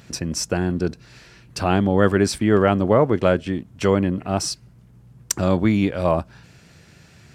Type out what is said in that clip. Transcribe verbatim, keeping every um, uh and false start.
in Standard Time, or wherever it is for you around the world. We're glad you're joining us. Uh, we are